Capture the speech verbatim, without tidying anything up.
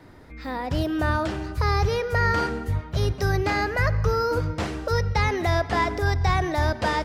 Harimau, harimau, itu namaku. Hutan lebat, hutan lebat.